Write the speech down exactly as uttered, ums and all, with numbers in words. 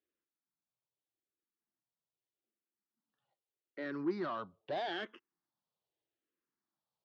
And we are back.